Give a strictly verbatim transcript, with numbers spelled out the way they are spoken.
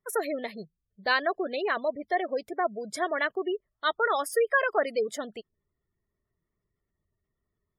ବିଶ୍ୱାସ ହେଉନାହିଁ। ଦାନକୁ ନେଇ ଆମ ଭିତରେ ହୋଇଥିବା ବୁଝାମଣାକୁ ବି ଆପଣ ଅସ୍ୱୀକାର କରିଦେଉଛନ୍ତି।